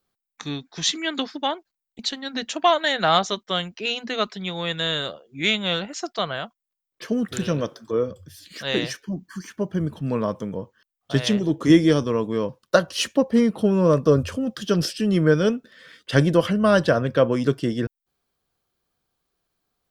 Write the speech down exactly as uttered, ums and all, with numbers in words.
그 구십 년도 후반? 이천 년대 초반에 나왔었던 게임들 같은 경우에는 유행을 했었잖아요. 초우투전 그 같은 거요? 슈퍼 네. 슈퍼 슈퍼 패미컴으로 나왔던 거. 제 예. 친구도 그 얘기하더라고요. 딱 슈퍼 패미컴으로 나왔던 초우투전 수준이면은 자기도 할 만하지 않을까 뭐 이렇게 얘기를